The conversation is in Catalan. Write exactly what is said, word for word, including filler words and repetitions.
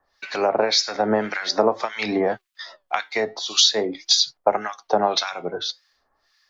I que la resta de membres de la família, aquests ocells, pernocten als arbres.